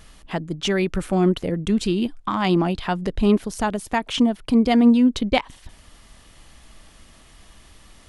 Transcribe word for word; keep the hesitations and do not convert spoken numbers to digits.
Had the jury performed their duty, I might have the painful satisfaction of condemning you to death.